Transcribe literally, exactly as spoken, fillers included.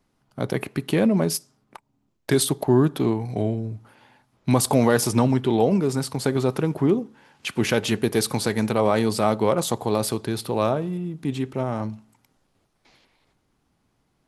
Até que pequeno, mas texto curto ou umas conversas não muito longas, né? Você consegue usar tranquilo. Tipo, o chat G P T você consegue entrar lá e usar agora, só colar seu texto lá e pedir pra.